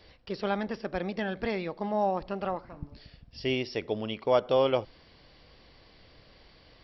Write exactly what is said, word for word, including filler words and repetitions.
que solamente se permite en el predio. ¿Cómo están trabajando? Sí, se comunicó a todos los